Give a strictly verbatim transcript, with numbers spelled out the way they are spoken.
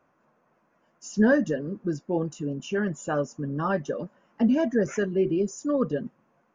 Snowdon was born to insurance salesman Nigel and hairdresser Lydia Snawdon.